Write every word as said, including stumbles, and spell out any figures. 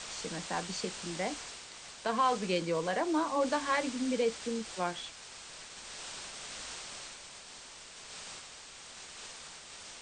kişi mesela bir şekilde. Daha az geliyorlar ama orada her gün bir etkinlik var.